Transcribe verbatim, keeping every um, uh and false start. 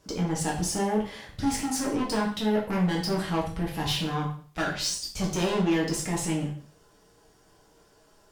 In this episode, please consult your doctor or mental health professional first. Today we are discussing